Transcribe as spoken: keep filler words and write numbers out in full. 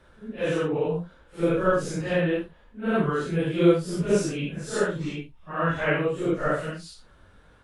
Measurable, for the purpose intended, numbers in the view of simplicity and certainty are entitled to a preference.